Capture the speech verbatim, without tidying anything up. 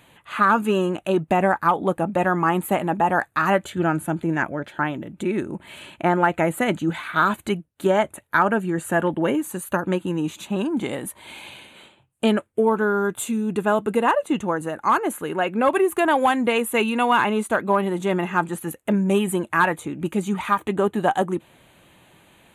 having a better outlook, a better mindset, and a better attitude on something that we're trying to do. And like I said, you have to get out of your settled ways to start making these changes in order to develop a good attitude towards it. Honestly, like nobody's going to one day say, you know what, I need to start going to the gym and have just this amazing attitude, because you have to go through the ugly